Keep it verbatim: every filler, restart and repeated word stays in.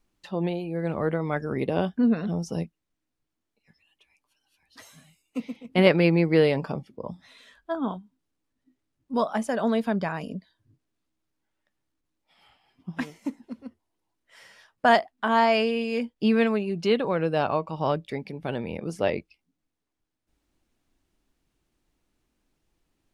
told me you were going to order a margarita. Mm-hmm. And I was like, you're going to drink for the first time. And it made me really uncomfortable. Oh. Well, I said only if I'm dying. But I, even when you did order that alcoholic drink in front of me, it was like,